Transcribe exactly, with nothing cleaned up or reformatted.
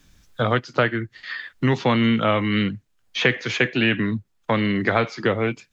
äh, heutzutage nur von ähm, Scheck zu Scheck leben, von Gehalt zu Gehalt.